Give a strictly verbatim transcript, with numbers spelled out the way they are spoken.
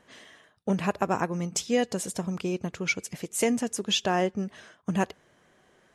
und hat aber argumentiert, dass es darum geht, Naturschutz effizienter zu gestalten und hat